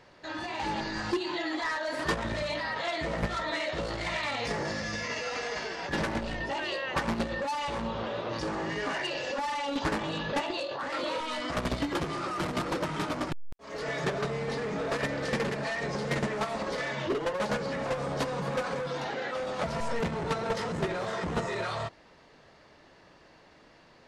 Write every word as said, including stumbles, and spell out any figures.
Keep them dollars coming and don't make them stay. Bang it, bang, bang it, bang, bang it, bang.